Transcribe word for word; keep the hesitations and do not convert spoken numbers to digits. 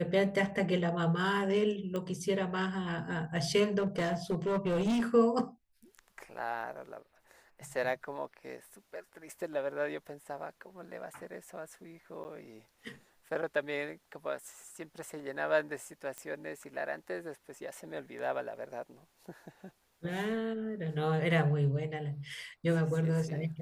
de repente hasta que la mamá de él lo quisiera más a, a- a Sheldon que a su propio hijo. Claro, la- será como que súper triste, la verdad. Yo pensaba, ¿cómo le va a hacer eso a su hijo? Y, pero también, como siempre se llenaban de situaciones hilarantes, después ya se me olvidaba, la verdad, ¿no? Claro, no, era muy buena. la- Yo me Sí, sí, acuerdo de esa sí. vez